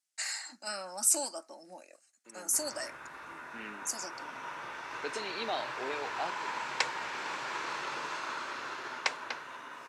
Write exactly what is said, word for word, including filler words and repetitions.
うん、そうだと思うよ、うんうん、そうだよ、うん、そうだと思う。別に今俺を悪